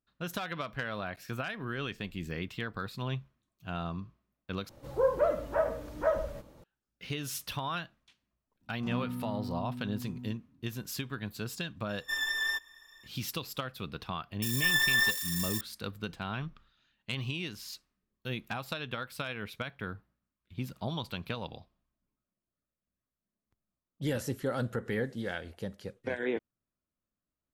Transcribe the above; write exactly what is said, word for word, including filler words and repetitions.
Let's talk about Parallax, because I really think he's A tier personally. Um, it looks... His taunt, I know it falls off and isn't it isn't super consistent, but he still starts with the taunt and he maintains it most of the time. And he is, like, outside of Darkseid or Spectre, he's almost unkillable. Yes, if you're unprepared, yeah, you can't kill. Very.